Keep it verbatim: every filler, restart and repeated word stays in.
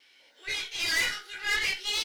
อุ้ยดีเลยขอบคุณมากเลยพี่